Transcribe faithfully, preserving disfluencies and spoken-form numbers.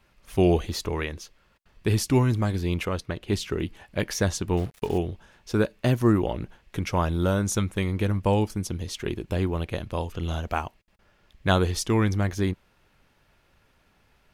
for historians. The Historians magazine tries to make history accessible for all, so that everyone can try and learn something and get involved in some history that they want to get involved and learn about. Now, the Historians magazine